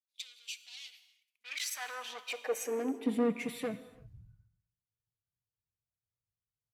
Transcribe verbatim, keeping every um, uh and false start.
Жолдошбаев беш сары ЖЧКсынын түзүүчүсү.